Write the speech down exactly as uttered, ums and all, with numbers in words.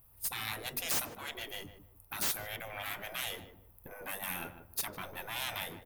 sahaaji sappo e ɗiɗi a sowi ɗum laabi nayi daña capanɗe nayi nayi